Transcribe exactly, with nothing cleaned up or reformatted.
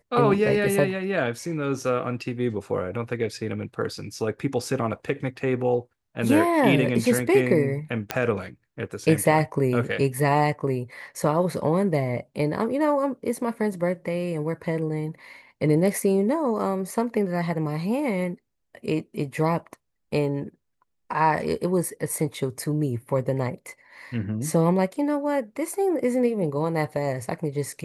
Oh And yeah, like yeah, they yeah, said, yeah, yeah. I've seen those uh, on T V before. I don't think I've seen them in person. So like people sit on a picnic table and they're yeah, eating and it's just drinking bigger. and pedaling at the same time. Exactly, Okay. exactly. So I was on that, and I'm, you know, I'm, it's my friend's birthday, and we're pedaling, and the next thing you know, um, something that I had in my hand, it it dropped, and I it, it was essential to me for the night. Hmm. So I'm like, you know what? This thing isn't even going that fast. I can just